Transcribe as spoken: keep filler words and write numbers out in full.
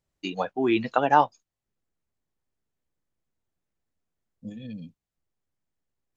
thì ngoài Phú Yên nó có cái đó không? Ừ.